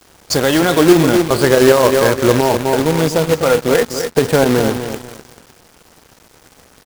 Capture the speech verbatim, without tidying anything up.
Se cayó una columna. No se cayó, se desplomó. ¿Algún mensaje para tu ex? Te echo de menos.